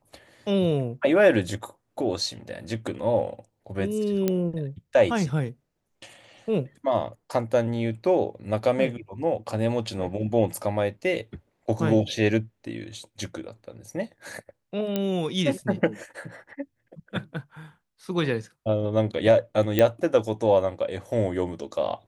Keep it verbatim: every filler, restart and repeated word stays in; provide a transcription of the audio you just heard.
おー、まあいわゆる塾講師みたいな、塾の個お別指導みたいな、ー、いち対いち。はいはい。うん、まあ、簡単に言うと、中目はい、黒の金持ちはい、のボンボンを捕まえて、国はい。語を教えるっていう塾だったんですね。おー、いいですね。すごいじゃないですか。あの、なんか、や、あの、やってたことは、なんか絵本を読むとか、